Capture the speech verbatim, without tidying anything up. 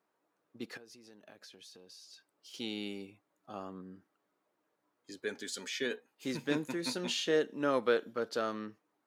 because he's an exorcist, he um he's been through some shit. He's been through some shit. No, but but um